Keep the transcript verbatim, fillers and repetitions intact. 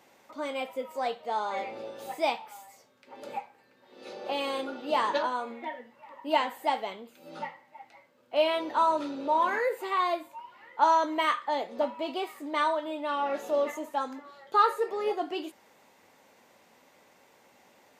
planets, it's like the sixth. And yeah, um, yeah, seventh. And um, Mars has uh, ma uh, the biggest mountain in our solar system, possibly the biggest.